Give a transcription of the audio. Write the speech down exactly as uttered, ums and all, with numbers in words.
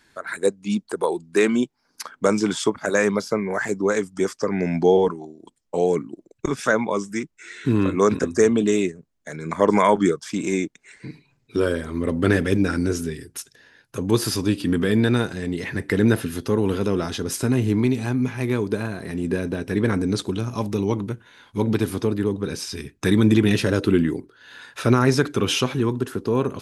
فالحاجات دي بتبقى قدامي. بنزل الصبح الاقي مثلا واحد واقف بيفطر ممبار وطال و... فاهم قصدي؟ فاللي هو انت بتعمل ايه يعني؟ نهارنا ابيض في ايه؟ لا يا عم، ربنا يبعدنا عن الناس ديت. طب بص يا صديقي، بما ان انا يعني احنا اتكلمنا في الفطار والغداء والعشاء، بس انا يهمني اهم حاجه، وده يعني ده ده تقريبا عند الناس كلها افضل وجبه. وجبه الفطار دي الوجبه الاساسيه تقريبا، دي اللي بنعيش عليها طول اليوم. فانا عايزك ترشح لي وجبه فطار